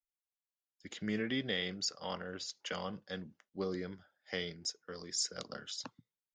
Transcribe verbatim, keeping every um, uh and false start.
The community names honors John and William Haynes, early settlers.